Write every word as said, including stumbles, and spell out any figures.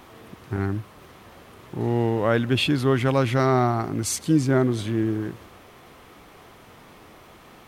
Né? O, a L B X hoje, ela já, nesses quinze anos de,